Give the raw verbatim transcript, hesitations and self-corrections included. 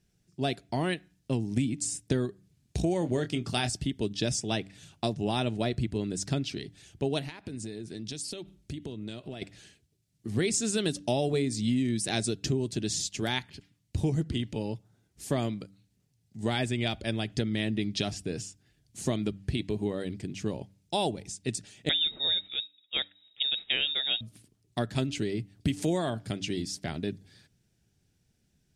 like aren't elites. They're poor working class people, just like a lot of white people in this country. But what happens is, and just so people know, like racism is always used as a tool to distract poor people from rising up and like demanding justice from the people who are in control. Always. It's it, our country, before our country is founded,